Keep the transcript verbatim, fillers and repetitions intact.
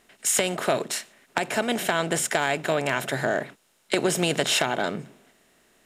saying, quote, "I come and found this guy going after her. It was me that shot him."